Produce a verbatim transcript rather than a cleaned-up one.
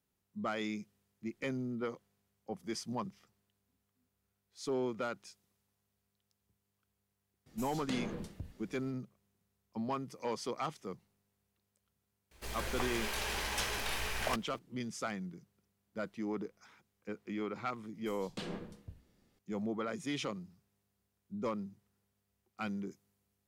by the end of this month, so that normally within a month or so after, after the contract being signed, that you would uh, you would have your your mobilization done, and